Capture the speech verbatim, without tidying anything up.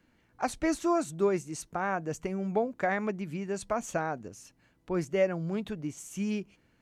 As pessoas dois de espadas têm um bom karma de vidas passadas, pois deram muito de si,